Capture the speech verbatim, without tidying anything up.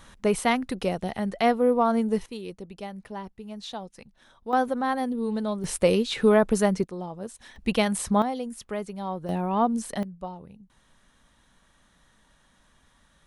They sang together, and everyone in the theater began clapping and shouting, while the man and woman on the stage, who represented lovers, began smiling, spreading out their arms and bowing.